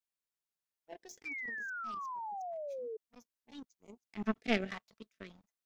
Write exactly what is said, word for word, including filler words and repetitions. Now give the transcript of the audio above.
Workers entering the space for inspection, maintenance and repair had to be trained.